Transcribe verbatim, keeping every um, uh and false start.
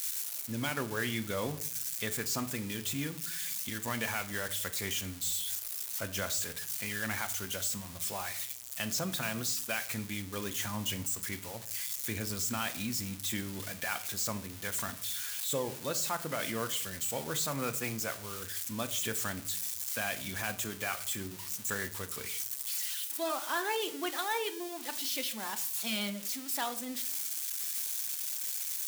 No matter where you go, if it's something new to you, you're going to have your expectations adjusted, and you're going to have to adjust them on the fly. And sometimes that can be really challenging for people because it's not easy to adapt to something different. So let's talk about your experience. What were some of the things that were much different that you had to adapt to very quickly? Well, I when I moved up to Shishmaref in two thousand